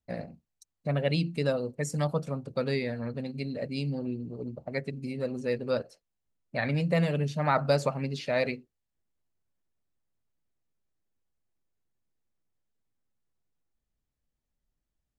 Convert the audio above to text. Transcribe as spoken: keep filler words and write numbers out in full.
آه، كان غريب كده، وتحس إن هو فترة انتقالية يعني ما بين الجيل القديم وال- والحاجات الجديدة اللي زي دلوقتي. يعني مين تاني غير هشام عباس وحميد الشاعري؟